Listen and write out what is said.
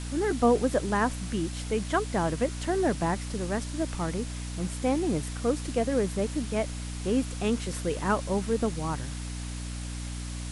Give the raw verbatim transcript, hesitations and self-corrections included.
When their boat was at last beached, they jumped out of it, turned their backs to the rest of the party, and standing as close together as they could get, gazed anxiously out over the water.